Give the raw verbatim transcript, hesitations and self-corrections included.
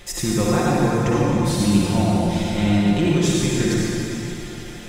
To the Latin word domus, meaning home, and English speakers